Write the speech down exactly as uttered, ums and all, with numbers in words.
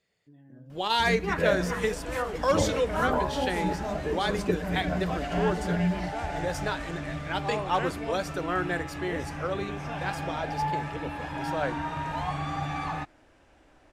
Why? Because his personal preference changed. Why he could act different towards him, and that's not. And, and I think I was blessed to learn that experience early. That's why I just can't give a fuck. It's like.